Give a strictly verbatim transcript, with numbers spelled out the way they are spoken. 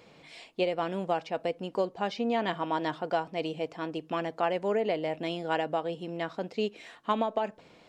Երևանում վարչապետ Նիկոլ Փաշինյանը համանախագահների հետ հանդիպմանը կարևորել է Լեռնային Ղարաբաղի հիմնախնդրի համապարփակ